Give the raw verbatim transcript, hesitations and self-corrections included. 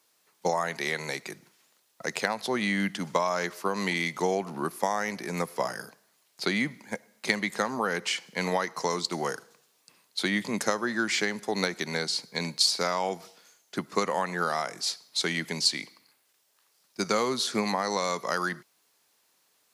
blind and naked. I counsel you to buy from me gold refined in the fire, so you can become rich, and white clothes to wear, so you can cover your shameful nakedness, and salve to put on your eyes, so you can see. To those whom I love, I rebuke